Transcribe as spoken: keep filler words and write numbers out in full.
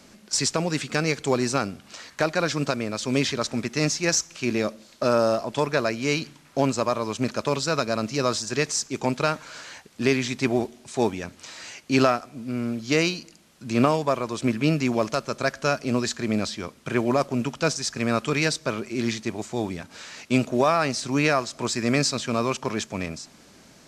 s'hi està modificant i actualitzant. Cal que l'Ajuntament assumeixi les competències que li atorga la llei onze barra dos mil catorze de garantia dels drets i contra l'L G T B-fòbia i la llei dinou barra dos mil vint d'igualtat de tracte i no discriminació, regular conductes discriminatòries per L G T B-fòbia, incoar a instruir els procediments sancionadors corresponents.